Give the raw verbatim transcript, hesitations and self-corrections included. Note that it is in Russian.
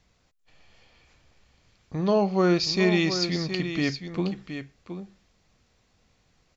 новые серии свинки пеппы